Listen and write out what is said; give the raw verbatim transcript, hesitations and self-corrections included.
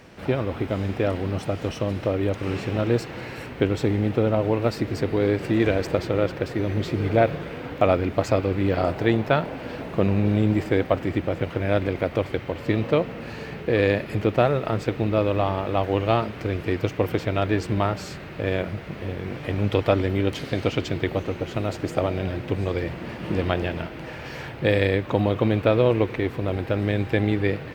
Lógicamente algunos datos son todavía provisionales, pero el seguimiento de la huelga sí que se puede decir a estas horas que ha sido muy similar a la del pasado día treinta, con un índice de participación general del catorce por ciento. Eh, en total han secundado la, la huelga treinta y dos profesionales más, eh, en, en un total de mil ochocientas ochenta y cuatro personas que estaban en el turno de, de mañana. Eh, como he comentado, lo que fundamentalmente mide